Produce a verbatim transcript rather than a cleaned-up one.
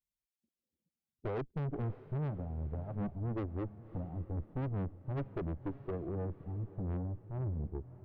Deutschland und Kanada werben angesichts der aggressiven Zollpolitik der U S A für mehr Freihandel.